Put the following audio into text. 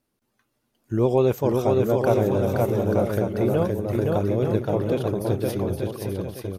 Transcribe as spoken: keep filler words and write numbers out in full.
Luego de forjar una carrera en el fútbol argentino, recaló en Deportes Concepción.